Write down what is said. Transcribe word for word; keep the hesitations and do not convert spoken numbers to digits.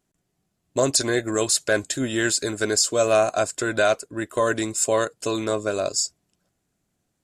Montenegro spent two years in Venezuela after that recording four telenovelas.